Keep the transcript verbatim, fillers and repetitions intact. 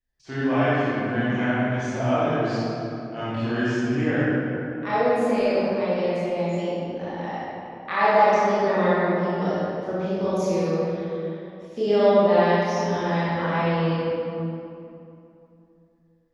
through life and bring happiness to others. I'm curious to hear. I would say with my dancing, I think that I'd like to leave my mark on people for people to feel that, uh, I